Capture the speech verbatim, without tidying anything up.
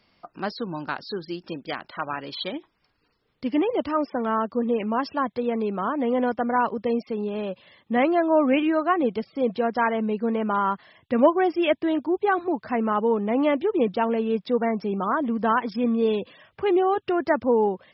မဆုမွန်ကစုစည်းတင်ပြထားပါတယ်ရှင်ဒီကနေ့၂၀၁၅ခုနှစ်မတ်လ၁ရက်နေ့မှာနိုင်ငံတော်သမ္မတဦးသိန်းစိန်ရဲ့နိုင်ငံကိုရေဒီယိုကနေတဆင့်ပြောကြားတဲ့မိန့်ခွန်းထဲမှာဒီမိုကရေစီအသွင်ကူးပြောင်းမှုခိုင်မာဖို့နိုင်ငံပြုပြင်ပြောင်းလဲရေးကြိုးပမ်းချိန်မှာလူသားအရင်းမြစ်ဖွံ့ဖြိုးတိုးတက်ဖို့